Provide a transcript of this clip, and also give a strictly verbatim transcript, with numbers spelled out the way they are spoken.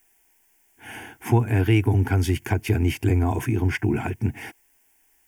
Vor Erregung kann sich Katja nicht länger auf ihrem Stuhl halten.